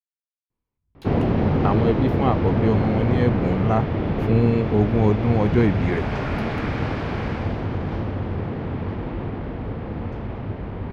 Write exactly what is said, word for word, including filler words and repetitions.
Àwọn ẹbí fún àkọ́bí ọmọ wọn ní ẹ̀bùn ńlá fún ogún ọdún ọjọ́ ìbí rẹ̀.